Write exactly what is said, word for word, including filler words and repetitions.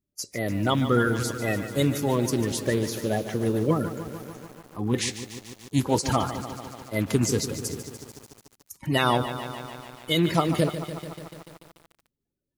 and numbers and influence in your space for that to really work, which equals time and consistency. Now, income can